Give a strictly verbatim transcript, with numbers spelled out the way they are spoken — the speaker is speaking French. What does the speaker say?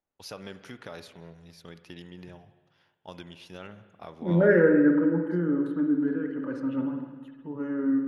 concerne même plus car ils sont ils ont été éliminés en en demi-finale, à Ouais, voir, heu heu il y a vraiment que, heu, Ousmane Dembélé avec le Paris Saint-Germain qui qui pourrait, heu